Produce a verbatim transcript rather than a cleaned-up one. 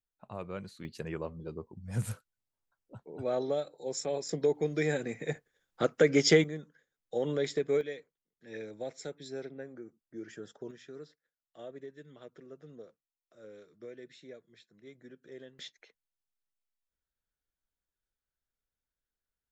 Abi hani su içene yılan bile dokunmuyordu. Vallahi o sağ olsun dokundu yani. Hatta geçen gün onunla işte böyle e, WhatsApp üzerinden gö- görüşüyoruz, konuşuyoruz. Abi dedin mi, hatırladın mı? E, böyle bir şey yapmıştım diye gülüp eğlenmiştik.